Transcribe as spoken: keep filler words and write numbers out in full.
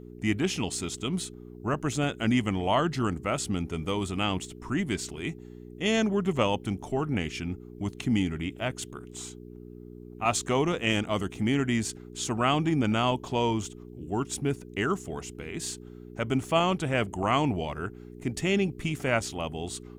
The additional systems represent an even larger investment than those announced previously and were developed in coordination with community experts. Oscoda and other communities surrounding the now closed Wurtsmith Air Force Base have been found to have groundwater containing P FAS levels